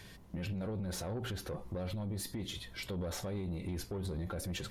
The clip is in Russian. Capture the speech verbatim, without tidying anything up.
Международное сообщество должно обеспечить, чтобы освоение и использование космического